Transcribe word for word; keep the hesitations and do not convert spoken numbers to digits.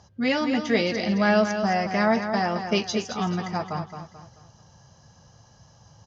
Real Madrid and Wales player Gareth Bale features on the cover.